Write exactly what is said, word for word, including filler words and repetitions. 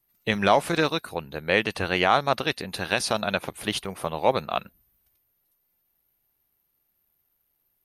Im Laufe der Rückrunde meldete Real Madrid Interesse an einer Verpflichtung von Robben an.